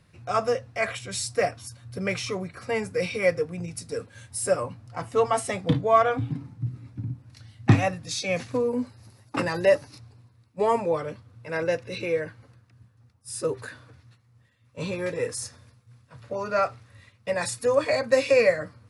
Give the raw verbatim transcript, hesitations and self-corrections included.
other extra steps to make sure we cleanse the hair that we need to do. So I filled my sink with water, I added the shampoo, and I let warm water, and I let the hair soak. And here it is. I pull it up, and I still have the hair